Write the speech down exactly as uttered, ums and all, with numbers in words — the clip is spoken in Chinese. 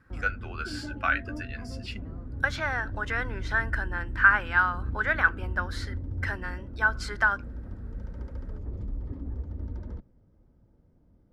更多的失败的这件事情。而且我觉得女生可能她也要，我觉得两边都是，可能要知道